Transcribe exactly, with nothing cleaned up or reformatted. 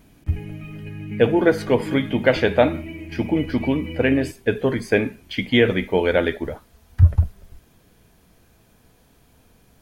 Egurrezko fruitu kaxetan, txukun-txukun trenez etorri zen Txikierdiko geralekura.